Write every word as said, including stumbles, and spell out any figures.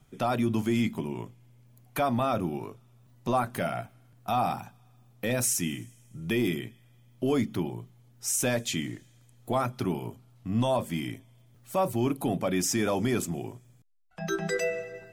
Proprietário do veículo: Camaro, placa A S D oito sete quatro nove. Favor comparecer ao mesmo.